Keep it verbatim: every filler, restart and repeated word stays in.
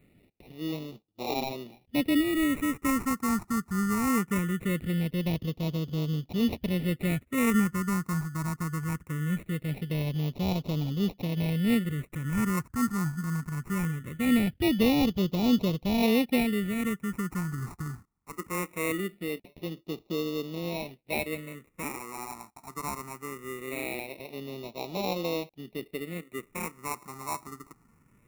Detenirea aceasta se constituie o coaliție prin metoda aplicată în două mii cincisprezece, o metodă considerată de Vlad Comunistică și de naționalist ca mai negru scenariu pentru democrația mededene, pe de ar putea încerca o coalizare cu socialistul. Adică o coaliție prin să se nu va renunța la aderarea Moldovei la Uniunea Vamală, în ce permit de fapt va promova politica